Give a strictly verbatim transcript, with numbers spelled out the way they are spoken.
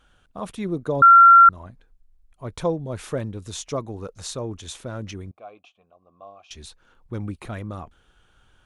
After you were gone that night, I told my friend of the struggle that the soldiers found you engaged in on the marshes when we came up.